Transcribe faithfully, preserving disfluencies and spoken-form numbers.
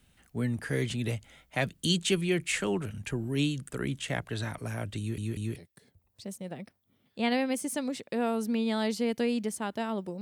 We're encouraging you to have each of your children to read three chapters out loud to you. you, you. Přesně tak. Já nevím, jestli jsem už uh, zmínila, že je to její desáté album.